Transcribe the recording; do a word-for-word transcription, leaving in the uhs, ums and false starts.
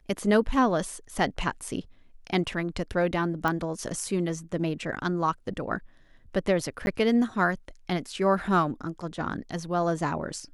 "It's no palace," said Patsy, entering to throw down the bundles as soon as the Major unlocked the door. "But there's a cricket in the hearth, and it's your home, Uncle John, as well as ours."